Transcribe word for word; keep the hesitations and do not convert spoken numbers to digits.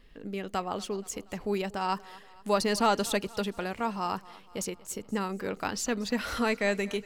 millä tavalla sulta sitten huijataan vuosien saatossakin tosi paljon rahaa, ja sitten sit ne on kyllä myös semmoisia aika jotenkin